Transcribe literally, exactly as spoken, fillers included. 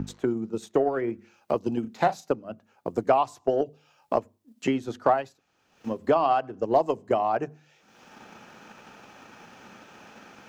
to the story of the New Testament, of the gospel of Jesus Christ, of God, the love of God.